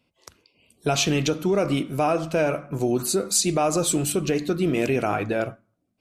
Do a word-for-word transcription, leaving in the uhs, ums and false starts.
La sceneggiatura di Walter Woods si basa su un soggetto di Mary Rider.